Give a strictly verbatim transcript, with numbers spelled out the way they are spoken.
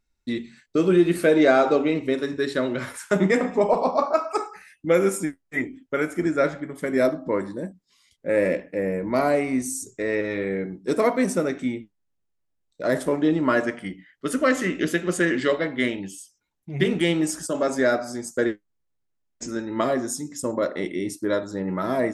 E todo dia de feriado alguém inventa de deixar um gato na minha porta. Mas assim, parece que eles acham que no feriado pode, né? É, é, mas é, eu tava pensando aqui, a gente falou de animais aqui. Você conhece, eu sei que você joga games. Tem Uhum. games que são baseados em experiências animais, assim, que são ba- eh, eh, inspirados em animais?